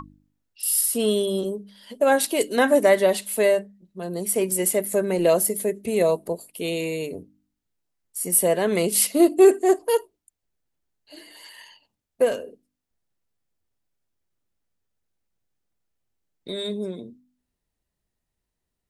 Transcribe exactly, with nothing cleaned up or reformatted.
Sim, eu acho que, na verdade, eu acho que foi, eu nem sei dizer se foi melhor ou se foi pior, porque, sinceramente, uhum.